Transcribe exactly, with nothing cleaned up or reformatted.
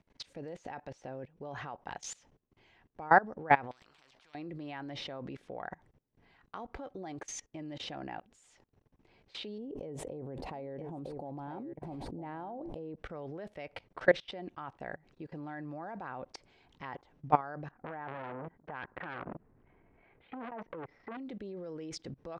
for this episode will help us. Barb Raveling has joined me on the show before. I'll put links in the show notes. She is a retired homeschool mom, now a prolific Christian author you can learn more about at barb raveling dot com. She has a soon-to-be-released book